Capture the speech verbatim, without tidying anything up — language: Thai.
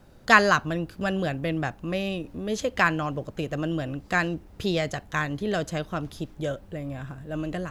การหลับมันมันเหมือนเป็นแบบไม่ไม่ใช่การนอนปกติแต่มันเหมือนการเพลียจากการที่เราใช้ความคิดเยอะอะไรเงี้ยค่ะแล้วมันก็หลับ